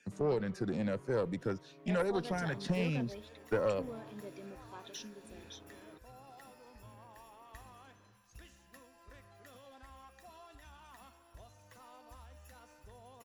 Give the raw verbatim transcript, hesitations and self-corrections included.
forward into the N F L because, you know, they were trying to change the... Uh,